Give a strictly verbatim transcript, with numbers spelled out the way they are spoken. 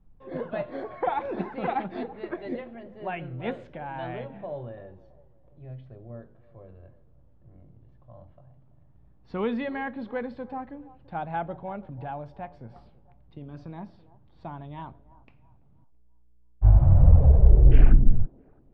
But see, the, the difference is like this the, guy. The loophole is you actually work for the and you disqualified. So is he America's greatest otaku? Todd Habercorn from Dallas, Texas. Team S N S signing out.